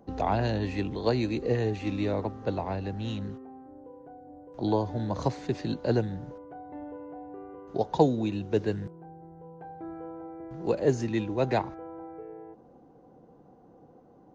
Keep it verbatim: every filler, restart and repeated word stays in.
عاجل غير آجل يا رب العالمين. اللهم خفف الألم وقوي البدن وأزل الوجع